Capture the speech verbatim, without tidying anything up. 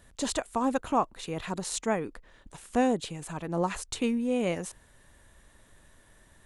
Just at five o'clock she had had a stroke, the third she has had in the last two years.